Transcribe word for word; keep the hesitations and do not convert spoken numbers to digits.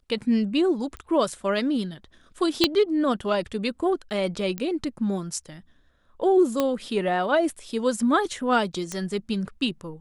Captain Bill looked cross for a minute, for he did not like to be called a gigantic monster, although he realized he was much larger than the Pink people.